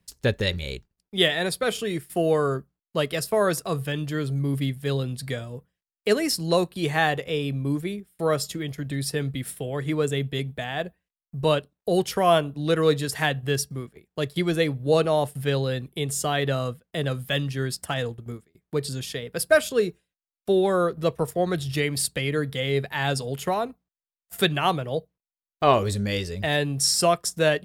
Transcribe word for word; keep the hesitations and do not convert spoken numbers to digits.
that they made. Yeah, and especially for, like, as far as Avengers movie villains go, at least Loki had a movie for us to introduce him before he was a big bad, but Ultron literally just had this movie. Like, he was a one-off villain inside of an Avengers titled movie, which is a shame, especially for the performance James Spader gave as Ultron. Phenomenal. Oh, it was amazing. And sucks that